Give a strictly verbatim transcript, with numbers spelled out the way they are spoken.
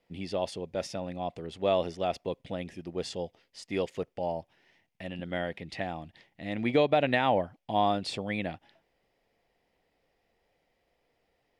And he's also a best-selling author as well. His last book, Playing Through the Whistle, Steel Football, and An American Town. And we go about an hour on Serena.